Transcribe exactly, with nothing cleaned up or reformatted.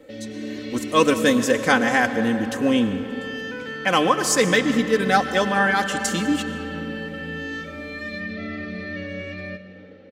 with other things that kind of happen in between. And I want to say maybe he did an El Mariachi T V show.